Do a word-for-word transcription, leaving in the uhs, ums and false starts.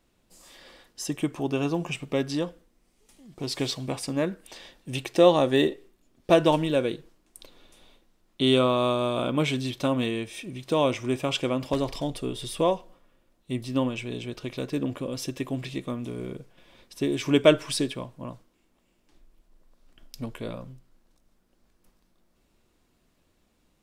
c'est que pour des raisons que je peux pas dire, parce qu'elles sont personnelles, Victor avait pas dormi la veille. Et euh, moi je lui ai dit, putain, mais Victor, je voulais faire jusqu'à vingt-trois heures trente euh, ce soir. Et il me dit, non, mais je vais, je vais être éclaté. Donc euh, c'était compliqué quand même de... C'était, je voulais pas le pousser, tu vois, voilà. Donc... Euh...